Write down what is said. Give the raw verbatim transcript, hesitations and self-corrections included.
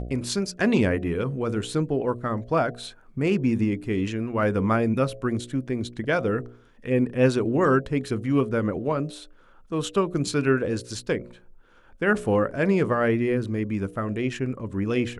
And since any idea, whether simple or complex, may be the occasion why the mind thus brings two things together, and as it were takes a view of them at once, though still considered as distinct. Therefore, any of our ideas may be the foundation of relation.